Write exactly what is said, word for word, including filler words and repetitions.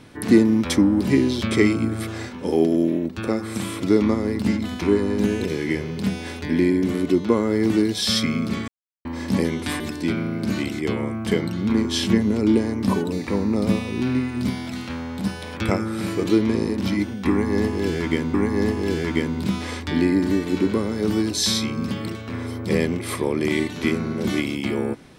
into his cave. Oh, Puff the mighty dragon lived by the sea, and lived in the autumn mist in a land called Onali. Puff the magic dragon, dragon lived by the sea, and frolicked in the autumn.